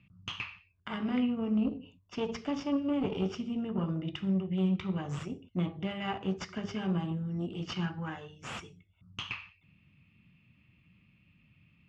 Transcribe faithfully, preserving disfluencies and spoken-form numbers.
Amayuuni ky'ekika ky'emmere ekirimibwa mu bitundu by'entobazi naddala ekika ky'amayuuni ekya bwayiise.